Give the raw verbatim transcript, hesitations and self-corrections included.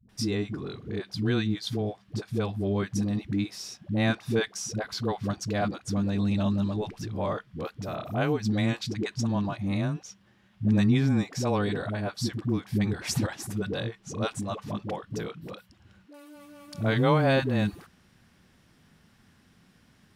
Z A glue. It's really useful to fill voids in any piece and fix ex-girlfriend's cabinets when they lean on them a little too hard. But uh, I always manage to get some on my hands, and then using the accelerator I have super glued fingers the rest of the day, so that's not a fun part to it. But I go ahead and